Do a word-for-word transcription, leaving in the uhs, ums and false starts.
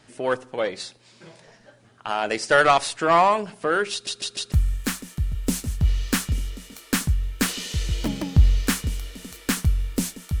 Fourth place. Uh, they started off strong first.